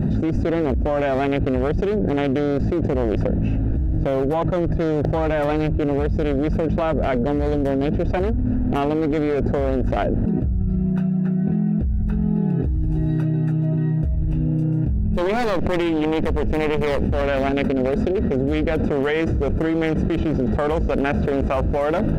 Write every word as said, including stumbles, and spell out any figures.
sea student at Florida Atlantic University, and I do sea turtle research. So welcome to Florida Atlantic University Research Lab at Gumbo Limbo Nature Center. Now let me give you a tour inside. So we have a pretty unique opportunity here at Florida Atlantic University because we get to raise the three main species of turtles that nest here in South Florida.